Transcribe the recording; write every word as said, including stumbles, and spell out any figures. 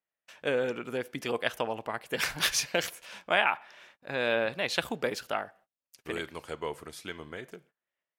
Uh, dat heeft Pieter ook echt al wel een paar keer tegen me gezegd. Maar ja, uh, nee, ze zijn goed bezig daar. Wil je het nog hebben over een slimme meter?